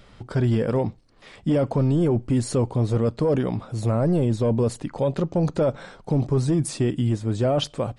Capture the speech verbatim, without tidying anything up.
karijeru. Iako nije upisao konzervatorijum, znanje iz oblasti kontrapunkta, kompozicije i izvođaštva